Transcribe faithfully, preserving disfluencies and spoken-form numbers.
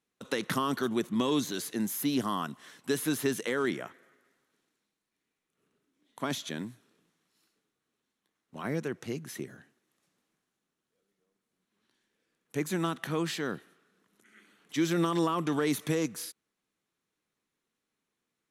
what they conquered with Moses in Sihon. This is his area. Question, why are there pigs here? Pigs are not kosher. Jews are not allowed to raise pigs.